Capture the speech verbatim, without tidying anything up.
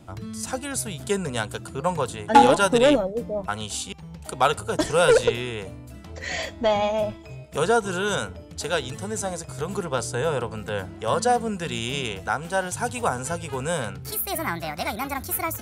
사귈 수 있겠느냐, 그러니까 그런 거지. 아니, 여자들이 아니 씨 그 말을 끝까지 들어야지. 네. 여자들은 제가 인터넷상에서 그런 글을 봤어요, 여러분들. 여자분들이 남자를 사귀고 안 사귀고는 키스에서 나온대요. 내가 이 남자랑 키스를 할 수